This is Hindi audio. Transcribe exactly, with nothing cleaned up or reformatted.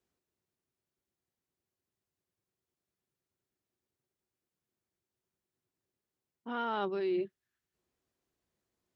हाँ वही।